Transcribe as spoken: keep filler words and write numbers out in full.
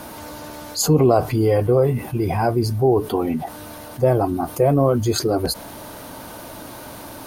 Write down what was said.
Sur la piedoj li havis botojn, de la mateno ĝis la vespero.